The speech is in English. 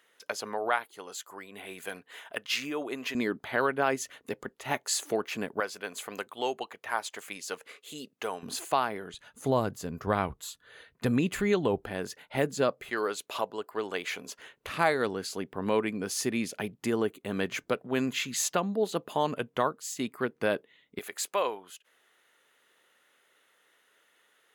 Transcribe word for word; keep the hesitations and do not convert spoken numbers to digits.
as a miraculous green haven, a geo-engineered paradise that protects fortunate residents from the global catastrophes of heat domes, fires, floods, and droughts. Demetria Lopez heads up Pura's public relations, tirelessly promoting the city's idyllic image, but when she stumbles upon a dark secret that, if exposed,